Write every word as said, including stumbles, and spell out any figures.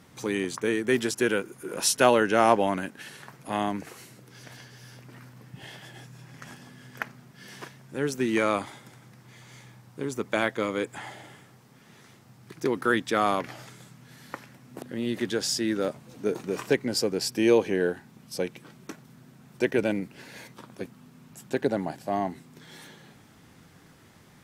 pleased. They they just did a, a stellar job on it. Um, there's the uh, there's the back of it. They do a great job. I mean, you could just see the, the, the thickness of the steel here. It's like thicker than like thicker than my thumb.